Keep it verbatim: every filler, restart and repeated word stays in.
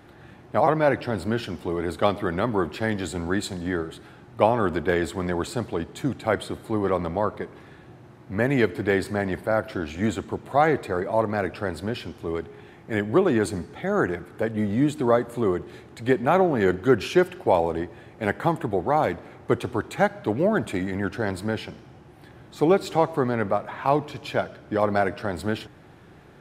Now, automatic transmission fluid has gone through a number of changes in recent years. Gone are the days when there were simply two types of fluid on the market. Many of today's manufacturers use a proprietary automatic transmission fluid, and it really is imperative that you use the right fluid to get not only a good shift quality and a comfortable ride, but to protect the warranty in your transmission. So let's talk for a minute about how to check the automatic transmission.